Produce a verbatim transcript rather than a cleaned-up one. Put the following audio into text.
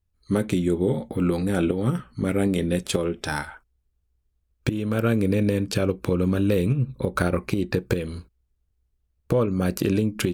ma kiyubo olunge alunga ma rangine col tar. Pii ma rangine nen calo polo maleng okato ki ite pem. Pol mac electric